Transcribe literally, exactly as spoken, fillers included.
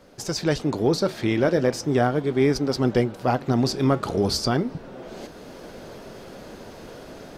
Ist das vielleicht ein großer Fehler der letzten Jahre gewesen, dass man denkt, Wagner muss immer groß sein?